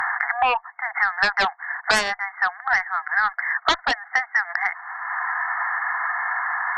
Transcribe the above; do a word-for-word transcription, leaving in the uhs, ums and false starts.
một thị trường lao động và đời sống ngoài hưởng lương, góp phần xây dựng hệ